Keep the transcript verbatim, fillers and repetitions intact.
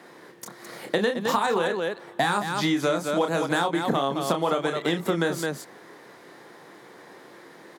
And then, and then Pilate, Pilate asked, asked Jesus, Jesus what has what now become, become somewhat of an infamous, infamous